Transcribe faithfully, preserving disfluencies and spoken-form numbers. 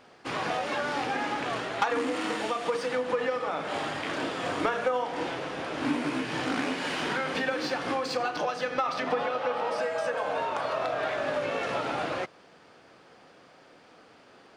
Allez, on, on va procéder au podium. Maintenant, le pilote Sherco sur la troisième marche du podium, le français excellent.